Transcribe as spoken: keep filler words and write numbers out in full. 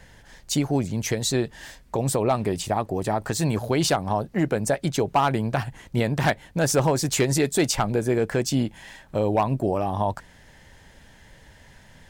几乎已经全是拱手让给其他国家。可是你回想哈，日本在一九八零年代那时候是全世界最强的这个科技呃王国了哈。